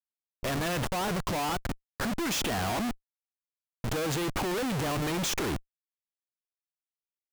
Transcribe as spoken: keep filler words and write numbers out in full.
And then at five o'clock, Cooperstown does a parade down Main Street.